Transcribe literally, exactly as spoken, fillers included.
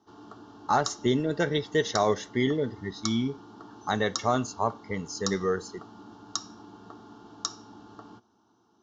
Astin unterrichtet Schauspiel und Regie an der Johns Hopkins University.